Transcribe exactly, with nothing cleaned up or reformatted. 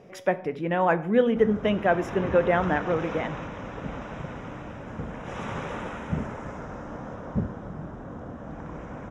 expected, you know? I really didn't think I was going to go down that road again.